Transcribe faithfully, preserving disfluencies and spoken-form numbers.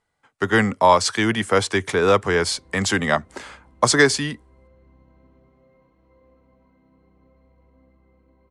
Begynd at skrive de første klæder på jeres ansøgninger. Og så kan jeg sige,